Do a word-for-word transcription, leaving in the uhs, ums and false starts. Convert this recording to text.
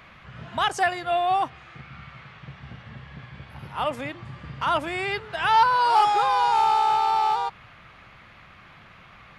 Marcelino. Alvin. Alvin. Oh, gol!